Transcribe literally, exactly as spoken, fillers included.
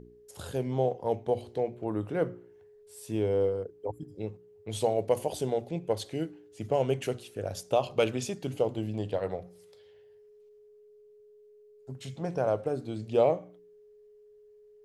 extrêmement important pour le club. C'est, euh, en fait, on, on s'en rend pas forcément compte parce que c'est pas un mec, tu vois, qui fait la star. Bah, je vais essayer de te le faire deviner carrément. Faut que tu te mettes à la place de ce gars.